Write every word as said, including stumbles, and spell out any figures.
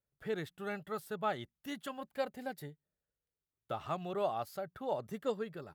ବୁଫେ ରେଷ୍ଟୁରାଣ୍ଟର ସେବା ଏତେ ଚମତ୍କାର ଥିଲା ଯେ, ତାହା ମୋର ଆଶାଠୁ ଅଧିକ ହୋଇଗଲା!